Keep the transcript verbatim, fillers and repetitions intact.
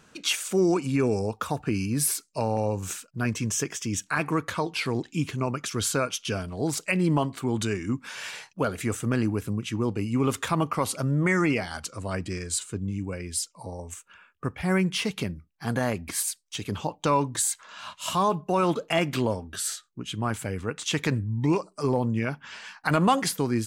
Reach for your copies of nineteen sixties agricultural economics research journals. Any month will do. Well, if you're familiar with them, which you will be, you will have come across a myriad of ideas for new ways of preparing chicken and eggs. Chicken hot dogs, hard-boiled egg logs, which are my favourite, chicken bologna. And amongst all these